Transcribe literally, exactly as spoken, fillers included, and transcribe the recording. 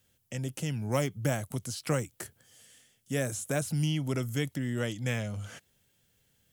and they came right back with the strike. Yes, that's me with a victory right now.